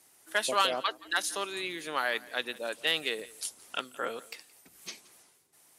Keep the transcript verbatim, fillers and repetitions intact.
Press wrong. What? That's totally the reason why I, I did that. Dang it. I'm broke.